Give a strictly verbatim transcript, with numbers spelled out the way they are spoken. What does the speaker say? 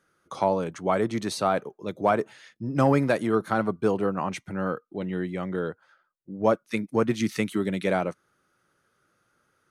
college, why did you decide, like, why did, knowing that you were kind of a builder and entrepreneur when you were younger, what think, what did you think you were going to get out of?